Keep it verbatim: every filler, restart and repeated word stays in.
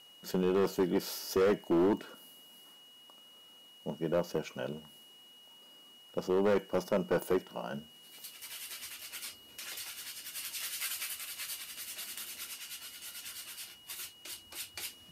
funktioniert das wirklich sehr gut und geht auch sehr schnell. Das Uhrwerk passt dann perfekt rein.